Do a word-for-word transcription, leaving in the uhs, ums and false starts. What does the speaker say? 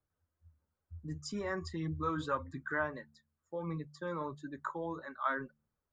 The T N T blows up the granite, forming a tunnel to the coal and iron.